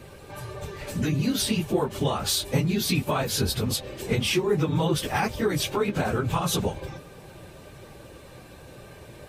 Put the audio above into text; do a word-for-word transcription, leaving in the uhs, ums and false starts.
The U C four Plus and U C five systems ensure the most accurate spray pattern possible.